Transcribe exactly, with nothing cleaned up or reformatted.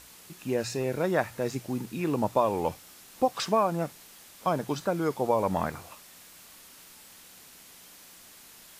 Ja se räjähtäisi kuin ilmapallo. Poks vaan ja aina kun sitä lyö kovalla mailalla.